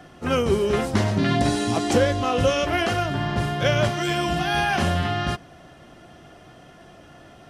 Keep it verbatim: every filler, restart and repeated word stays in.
blues. I take my loving everywhere.